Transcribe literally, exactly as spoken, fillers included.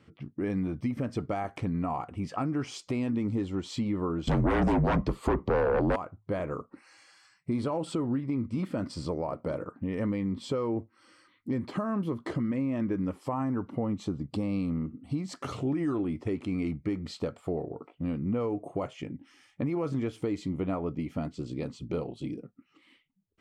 and the defensive back cannot. He's understanding his receivers and where they want the football a lot better. He's also reading defenses a lot better. I mean, so in terms of command and the finer points of the game, he's clearly taking a big step forward, you know, no question. And he wasn't just facing vanilla defenses against the Bills either.